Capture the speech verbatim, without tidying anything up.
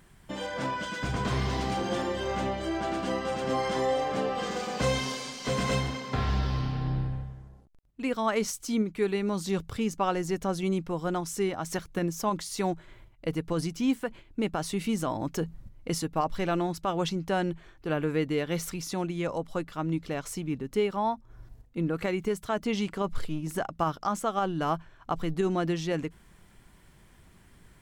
L'Iran estime que les mesures prises par les États-Unis pour renoncer à certaines sanctions étaient positives, mais pas suffisantes. Et ce pas après l'annonce par Washington de la levée des restrictions liées au programme nucléaire civil de Téhéran, une localité stratégique reprise par Ansarallah après deux mois de gel des